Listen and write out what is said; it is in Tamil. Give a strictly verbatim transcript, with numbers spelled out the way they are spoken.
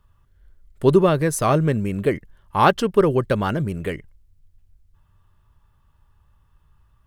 பொதுவாக சால்மென் மீன்கள் ஆற்றுப்புற ஓட்டமான மீன்கள்.